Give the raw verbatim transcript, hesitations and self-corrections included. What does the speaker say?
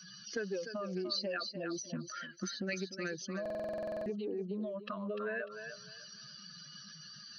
hissediyorsan bir şey yapmalısın. Hoşuna gitmesine bir uygun ortamda ve